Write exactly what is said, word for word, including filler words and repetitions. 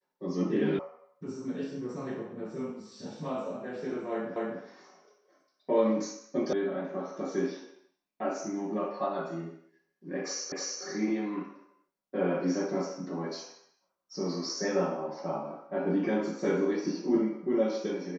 Also Okay, die, das ist eine echt interessante Kombination, muss ich erstmal so an der Stelle sagen. und, und dann einfach, dass ich als nobler Paladin ein ex extrem, äh, wie sagt man das in Deutsch, so, so Sailor-Lauf habe. Einfach die ganze Zeit so richtig un unanständig